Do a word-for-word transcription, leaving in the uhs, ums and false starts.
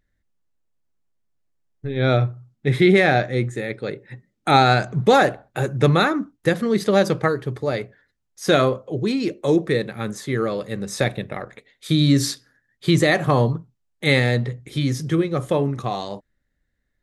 Yeah. Yeah, exactly. Uh, but uh, the mom definitely still has a part to play. So we open on Cyril in the second arc. He's he's at home and he's doing a phone call